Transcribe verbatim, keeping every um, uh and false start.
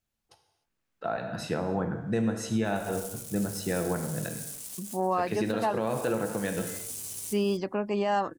Está demasiado bueno, demasiado, demasiado bueno, Melanie. O sea Buah, que yo si no creo lo has que probado, te lo recomiendo. sí, yo creo que ya